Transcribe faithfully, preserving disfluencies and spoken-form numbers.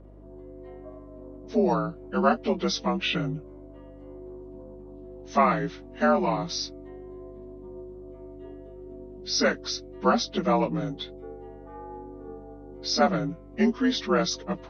four. Erectile dysfunction. five. Hair loss. six. Breast development. seven. Increased risk of